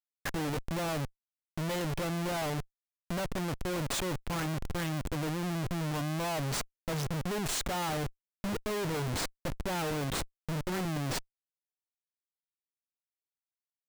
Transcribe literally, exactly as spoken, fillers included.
with love, and they have done well. Nothing affords so fine a frame for the woman whom one loves as the blue sky, the odors, the flowers, the breeze.